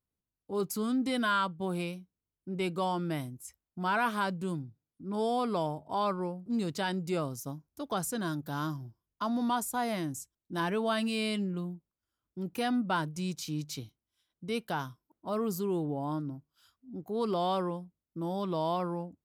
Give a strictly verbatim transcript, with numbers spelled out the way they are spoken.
otu ndị na-abụghị ndị gọọmenti, mahadum na ụlọ ọrụ nnyocha ndị ọzọ. Tụkwasị na nke ahụ, amụma sayensị na-arịwanye elu nke mba dị iche iche, dịka ọrụ zuru ụwa ọnụ nke ụlọ ọrụ na ụlọ ọrụ